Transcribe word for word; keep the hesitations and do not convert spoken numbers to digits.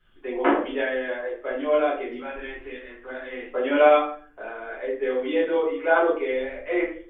tengo familia española, que mi madre es española, uh, es de Oviedo, y claro que es